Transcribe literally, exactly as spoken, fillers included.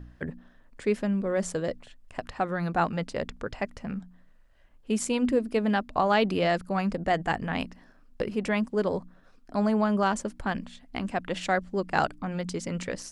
Trifon Borisovich kept hovering about Mitya to protect him. He seemed to have given up all idea of going to bed that night, but he drank little, only one glass of punch, and kept a sharp lookout on Mitya's interests.